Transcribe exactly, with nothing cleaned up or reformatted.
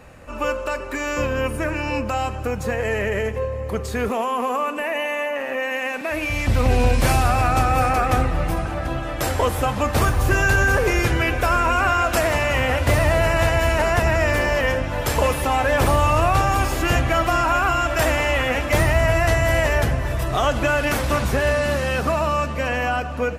अब तक जिंदा तुझे कुछ होने नहीं दूंगा, वो सब कुछ ही मिटा देंगे, वो सारे होश गवा देंगे अगर तुझे हो गया कुछ।